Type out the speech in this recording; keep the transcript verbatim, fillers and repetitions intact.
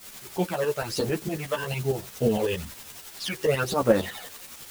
Kokeiletaan se. Nyt meni vähän niin kuin all in. Syteen sade.